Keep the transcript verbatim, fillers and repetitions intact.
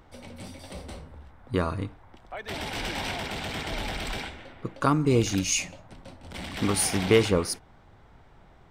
Jaj. Kam bežíš? Bo si běžel.